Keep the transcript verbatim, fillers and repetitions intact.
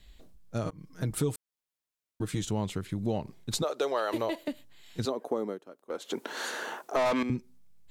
Um, and feel free to refuse to answer if you want. It's not. Don't worry. I'm not. It's not a Cuomo type question. Um,